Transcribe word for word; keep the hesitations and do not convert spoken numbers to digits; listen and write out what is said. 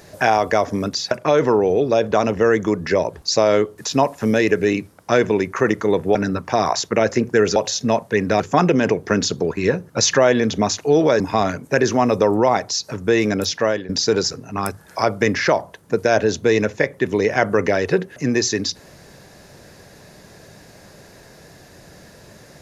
our governments. But overall, they've done a very good job. So it's not for me to be overly critical of one in the past, but I think there is what's not been done. The fundamental principle here, Australians must always come home. That is one of the rights of being an Australian citizen, and I, I've been shocked that that has been effectively abrogated in this instance.